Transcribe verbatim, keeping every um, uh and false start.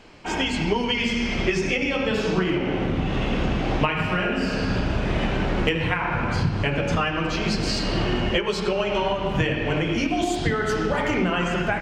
These movies, is any of this real? My friends, it happened at the time of Jesus. It was going on then, when the evil spirits recognized the fact